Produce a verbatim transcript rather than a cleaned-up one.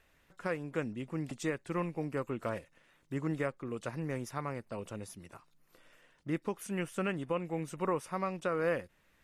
라카 인근 미군 기지에 드론 공격을 가해 미군 계약 근로자 한 명이 사망했다고 전했습니다. 미 폭스뉴스는 이번 공습으로 사망자 외에